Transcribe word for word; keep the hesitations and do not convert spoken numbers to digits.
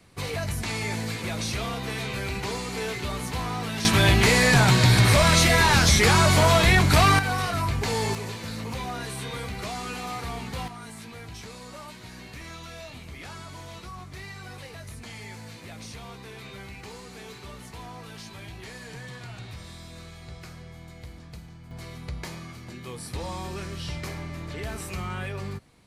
Як сніг, якщо ти ним бути, дозволиш мені. Хочеш, я твоїм кольором буду, восьмим кольором, восьмим чудом. Білим, я буду білим, як сніг, якщо ти ним бути, дозволиш мені. Дозволиш, я знаю.